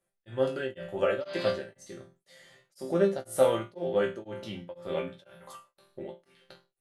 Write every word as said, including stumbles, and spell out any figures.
エムアンドエー に憧れたって感じじゃないですけど、そこで携わると割と大きいインパクトがあるんじゃないのかなと思っていると